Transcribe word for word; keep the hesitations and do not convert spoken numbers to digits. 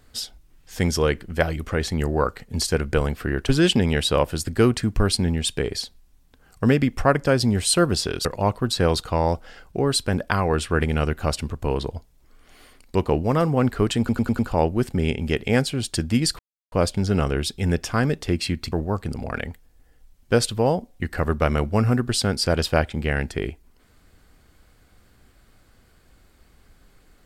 Things like value pricing your work instead of billing for your positioning yourself as the go-to person in your space. Or maybe productizing your services or awkward sales call, or spend hours writing another custom proposal. Book a one-on-one coaching call with me and get answers to these questions and others in the time it takes you to work in the morning. Best of all, you're covered by my one hundred percent satisfaction guarantee.